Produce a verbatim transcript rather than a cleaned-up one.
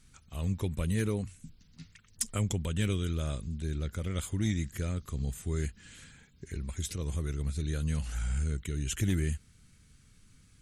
a un compañero, a un compañero de la, de la carrera jurídica, como fue el magistrado Javier Gómez de Liaño, eh, que hoy escribe